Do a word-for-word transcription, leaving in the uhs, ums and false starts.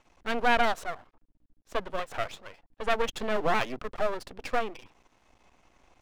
I'm glad also, said the voice harshly, as I wish to know why you propose to betray me.